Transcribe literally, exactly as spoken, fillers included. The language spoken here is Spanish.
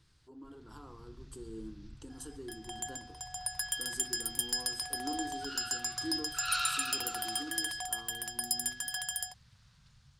algo más relajado, algo que, que no se te dificulte tanto. Entonces, digamos, el lunes hice con cien kilos, cinco repeticiones a un